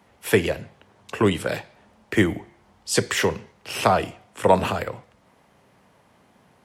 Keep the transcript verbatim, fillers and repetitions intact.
ffeuen, clwyfau, piw, sipsiwn, llai, fronhaul.